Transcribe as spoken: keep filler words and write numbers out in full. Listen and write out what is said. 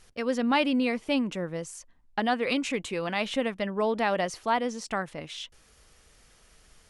It was a mighty near thing, Jervis. Another inch or two and I should have been rolled out as flat as a starfish.